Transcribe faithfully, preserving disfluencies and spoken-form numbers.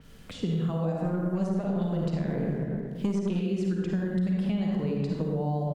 Action, however, was but momentary. His gaze returned mechanically to the wall.